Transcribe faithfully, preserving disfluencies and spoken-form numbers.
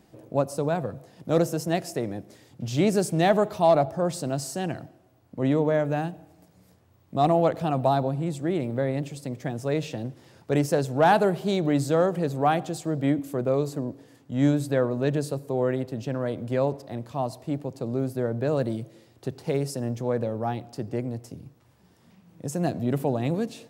whatsoever. Notice this next statement. Jesus never called a person a sinner. Were you aware of that? I don't know what kind of Bible he's reading. Very interesting translation. But he says, rather he reserved his righteous rebuke for those who use their religious authority to generate guilt and cause people to lose their ability to taste and enjoy their right to dignity. Isn't that beautiful language?